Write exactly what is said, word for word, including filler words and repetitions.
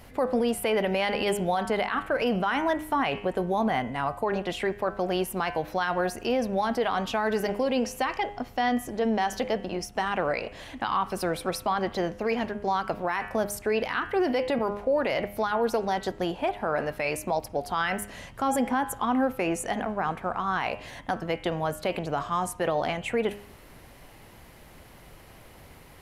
Shreveport police say that a man is wanted after a violent fight with a woman. Now, according to Shreveport police, Michael Flowers is wanted on charges including second offense domestic abuse battery. Now, officers responded to the three hundred block of Ratcliffe Street after the victim reported Flowers allegedly hit her in the face multiple times, causing cuts on her face and around her eye. Now, the victim was taken to the hospital and treated